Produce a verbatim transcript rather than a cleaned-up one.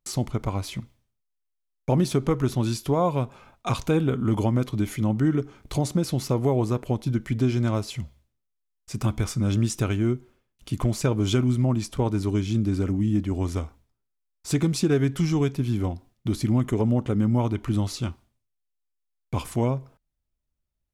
sans préparation. Parmi ce peuple sans histoire, Hartel, le grand maître des funambules, transmet son savoir aux apprentis depuis des générations. C'est un personnage mystérieux qui conserve jalousement l'histoire des origines des Alouis et du Rosa. C'est comme s'il avait toujours été vivant, d'aussi loin que remonte la mémoire des plus anciens. Parfois,